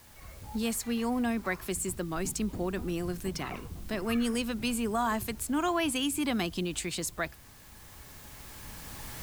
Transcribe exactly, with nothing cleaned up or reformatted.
Yes, we all know breakfast is the most important meal of the day. But when you live a busy life, it's not always easy to make a nutritious breakfast.